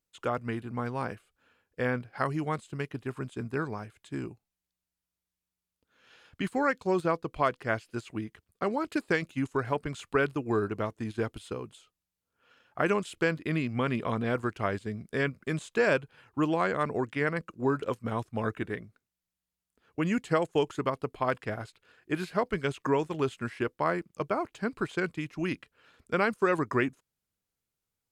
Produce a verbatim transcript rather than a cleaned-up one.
God made in my life, and how He wants to make a difference in their life too. Before I close out the podcast this week, I want to thank you for helping spread the word about these episodes. I don't spend any money on advertising and instead rely on organic word-of-mouth marketing. When you tell folks about the podcast, it is helping us grow the listenership by about ten percent each week, and I'm forever grateful.